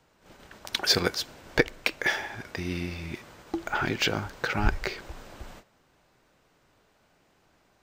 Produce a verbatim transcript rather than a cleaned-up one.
So let's pick the Hydra crack.